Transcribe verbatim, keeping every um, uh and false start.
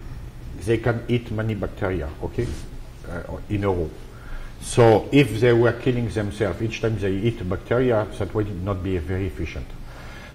they can eat many bacteria, okay, uh, in a row. So if they were killing themselves each time they eat a bacteria, that would not be very efficient.